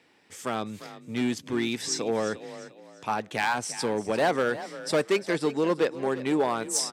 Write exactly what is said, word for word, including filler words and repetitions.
from news briefs or podcasts or whatever. So I think there's a little bit more nuance